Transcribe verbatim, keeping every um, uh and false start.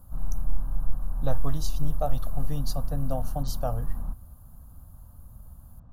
La police finit par y trouver une centaine d'enfants disparus.